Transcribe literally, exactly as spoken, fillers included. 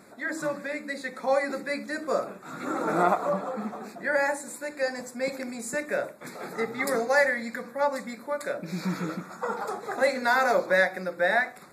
You're so big, they should call you the Big Dipper. Your ass is thicker and it's making me sicker. If you were lighter, you could probably be quicker. Clayton Otto back in the back.